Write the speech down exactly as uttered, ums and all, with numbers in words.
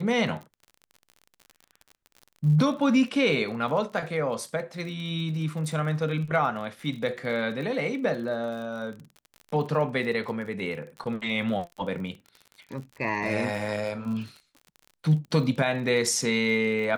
meno. Dopodiché, una volta che ho spettri di, di funzionamento del brano e feedback eh, delle label, eh, potrò vedere come vedere, come muovermi. Ok. Ehm, tutto dipende se